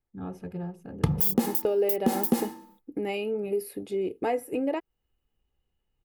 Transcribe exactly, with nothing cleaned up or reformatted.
Nossa, graças a Deus. Intolerância, nem isso de. Mas engraçado.